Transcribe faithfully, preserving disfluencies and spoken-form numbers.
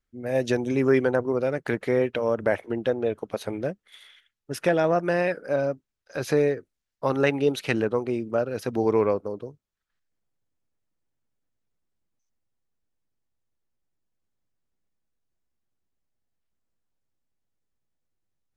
मैं जनरली वही मैंने आपको बताया ना, क्रिकेट और बैडमिंटन मेरे को पसंद है। उसके अलावा मैं अ, ऐसे ऑनलाइन गेम्स खेल लेता हूँ कई बार, ऐसे बोर हो रहा होता हूँ तो।